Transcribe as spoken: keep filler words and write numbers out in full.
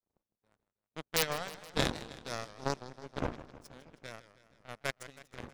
But they are understanding that a lot of people are concerned about uh, vaccines going